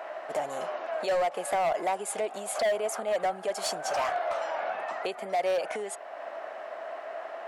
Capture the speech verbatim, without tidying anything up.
오더니 여호와께서 라기스를 이스라엘의 손에 넘겨주신지라. 이튿날에 그